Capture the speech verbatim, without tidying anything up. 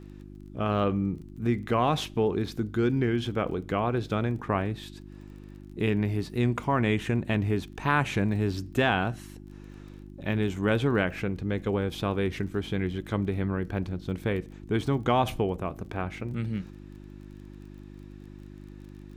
Um, the gospel is the good news about what God has done in Christ, in his incarnation and his passion, his death, and his resurrection to make a way of salvation for sinners who come to him in repentance and faith. There's no gospel without the passion. Mm-hmm.